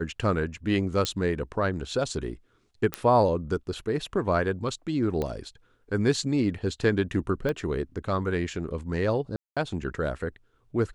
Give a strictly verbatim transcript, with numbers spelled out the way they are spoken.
tonnage being thus made a prime necessity, it followed that the space provided must be utilized, and this need has tended to perpetuate the combination of mail and passenger traffic with